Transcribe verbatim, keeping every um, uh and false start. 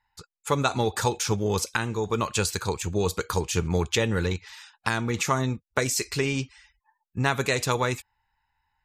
from that more culture wars angle, but not just the culture wars, but culture more generally. And we try and basically navigate our way through.